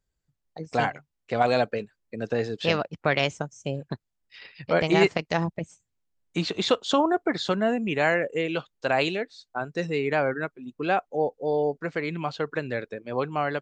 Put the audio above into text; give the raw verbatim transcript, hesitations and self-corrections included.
al Claro, cine. que valga la pena, que no te Que va- decepcione. y por eso, sí, que Bueno, tenga y efectos especiales. ¿Y, so- y so- sos una persona de mirar eh, los trailers antes de ir a ver una película o, o preferís nomás sorprenderte? Me voy nomás a ver la